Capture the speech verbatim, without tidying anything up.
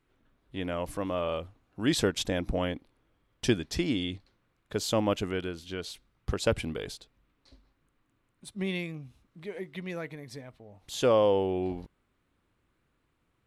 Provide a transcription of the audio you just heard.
you know, from a research standpoint to the T, because so much of it is just perception-based. Meaning, g- give me like an example. So